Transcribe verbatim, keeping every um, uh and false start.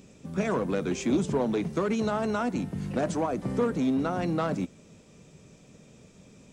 Pair of leather shoes for only thirty-nine ninety. That's right, thirty-nine ninety.